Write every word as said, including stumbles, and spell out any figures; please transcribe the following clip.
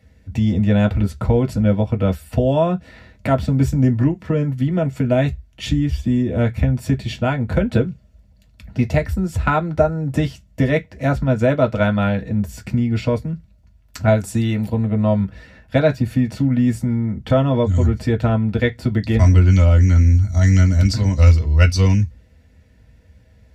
die Indianapolis Colts in der Woche davor. Gab es so ein bisschen den Blueprint, wie man vielleicht Chiefs die äh, Kansas City schlagen könnte. Die Texans haben dann sich direkt erstmal selber dreimal ins Knie geschossen, als sie im Grunde genommen relativ viel zuließen, Turnover ja. produziert haben, direkt zu Beginn. Fumble in der eigenen, eigenen Endzone, also Red Zone.